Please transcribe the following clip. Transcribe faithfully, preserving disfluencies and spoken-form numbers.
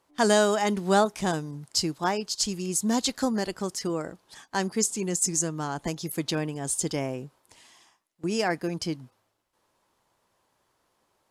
Hello and welcome to Y H T V's Magical Medical Tour. I'm Christina Souza-Ma. Thank you for joining us today. We are going to